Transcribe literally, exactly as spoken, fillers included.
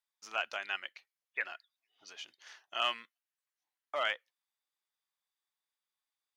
that dynamic in that position. Um, all right.